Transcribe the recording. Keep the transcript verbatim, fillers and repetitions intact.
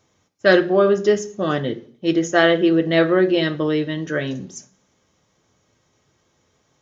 So the boy was disappointed. He decided he would never again believe in dreams.